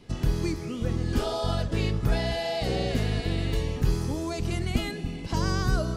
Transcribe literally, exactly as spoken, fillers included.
We pray, Lord, we pray. Quickening power.